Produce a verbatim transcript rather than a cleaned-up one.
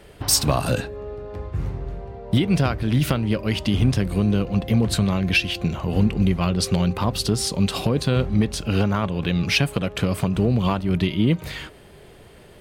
Selbstwahl. Jeden Tag liefern wir euch die Hintergründe und emotionalen Geschichten rund um die Wahl des neuen Papstes und heute mit Renato, dem Chefredakteur von domradio punkt de.